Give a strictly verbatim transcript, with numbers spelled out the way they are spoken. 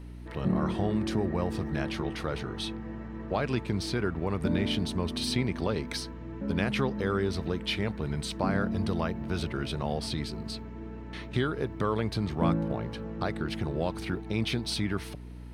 are home to a wealth of natural treasures. Widely considered one of the nation's most scenic lakes, the natural areas of Lake Champlain inspire and delight visitors in all seasons. Here at Burlington's Rock Point, hikers can walk through ancient cedar